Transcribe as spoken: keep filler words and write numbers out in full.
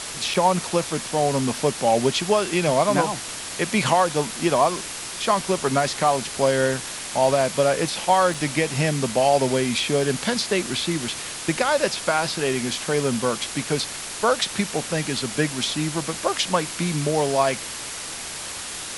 Sean Clifford throwing him the football, which was, you know, I don't no. know. It'd be hard to, you know, I, Sean Clifford, nice college player, all that, but uh, it's hard to get him the ball the way he should. And Penn State receivers, the guy that's fascinating is Treylon Burks, because Burks people think is a big receiver, but Burks might be more like